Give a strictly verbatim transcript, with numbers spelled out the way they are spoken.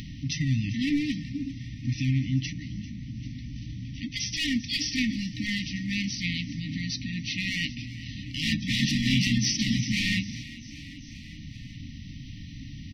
Continuing it. I will. We found an entry. At this time, please stand to the pledge and remain standing for the dress code check. I pledge allegiance to the flag